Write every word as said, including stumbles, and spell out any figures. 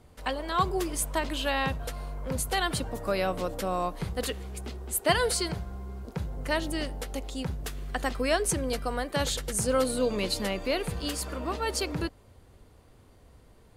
Ale na ogół jest tak, że staram się pokojowo to... Znaczy, staram się każdy taki atakujący mnie komentarz zrozumieć najpierw i spróbować jakby